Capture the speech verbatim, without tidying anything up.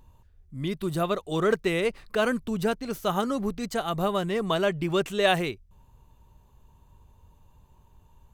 मी तुझ्यावर ओरडतेय कारण तुझ्यातील सहानुभूतीच्या अभावाने मला डिवचले आहे.